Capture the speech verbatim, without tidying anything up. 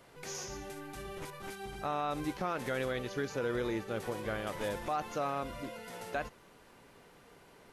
Um, you can't go anywhere in this route, so there really is no point in going up there. But um, that's